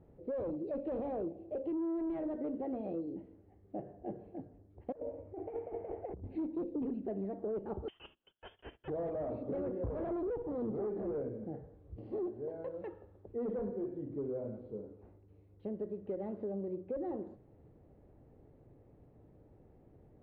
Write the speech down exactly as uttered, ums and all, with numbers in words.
Sei, e che sei? E che mi merda plempanei? Io li fa di sacco. Voilà le microfonde. Et j'ai une petite cadence. J'ai une petite cadence, donc vous dites cadence.